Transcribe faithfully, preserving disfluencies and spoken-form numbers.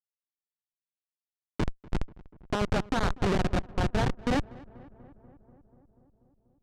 Pel que fa a llargmetratge,